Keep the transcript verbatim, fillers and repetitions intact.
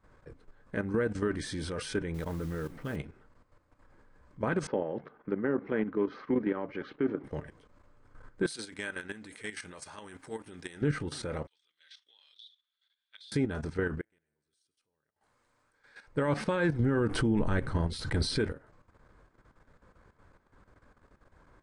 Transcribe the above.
and red vertices are sitting on the mirror plane. By default, the mirror plane goes through the object's pivot point. This is again an indication of how important the initial setup of the mesh was, as seen at the very beginning of this tutorial. There are five mirror tool icons to consider.